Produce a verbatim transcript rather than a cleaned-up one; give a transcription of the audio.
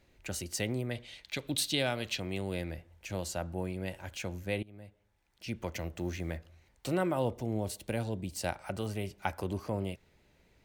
Čo si ceníme, čo uctievame, čo milujeme, čoho sa bojíme a čo veríme, či po čom túžime. To nám malo pomôcť prehlbiť sa a dozrieť ako duchovne,